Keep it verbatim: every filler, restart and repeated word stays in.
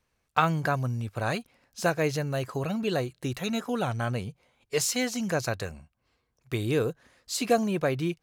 आं गामोननिफ्राय जागायजेन्नाय खौरां बिलाइ दैथायनायखौ लानानै एसे जिंगा जादों। बेयो सिगांनि बायदि